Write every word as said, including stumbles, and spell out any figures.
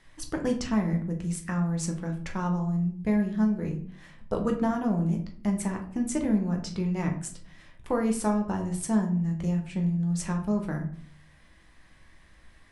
desperately tired with these hours of rough travel and very hungry, but would not own it, and sat considering what to do next, for he saw by the sun that the afternoon was half over.